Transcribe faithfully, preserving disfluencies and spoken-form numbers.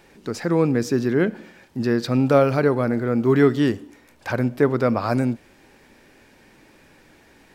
또 새로운 메시지를 이제 전달하려고 하는 그런 노력이 다른 때보다 많은